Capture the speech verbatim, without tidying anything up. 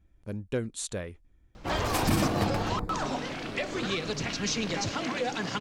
then don't stay. Every year the tax machine gets hungrier and hungrier.